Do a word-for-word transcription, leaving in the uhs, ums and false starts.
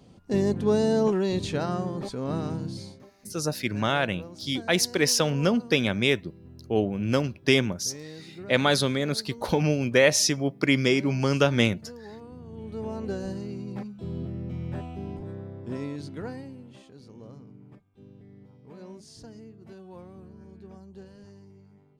It will reach out to us. Estas afirmarem que a expressão não tenha medo, ou não temas, é mais ou menos que como um décimo primeiro mandamento.